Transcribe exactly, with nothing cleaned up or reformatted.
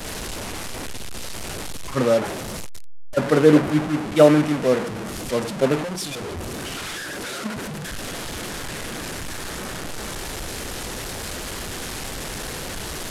Verdade. A perder o que realmente importa. Pode, pode acontecer.